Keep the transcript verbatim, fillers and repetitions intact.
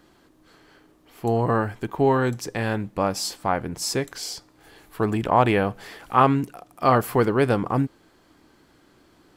for the chords and bus five and six for lead audio. Um, or for the rhythm. I'm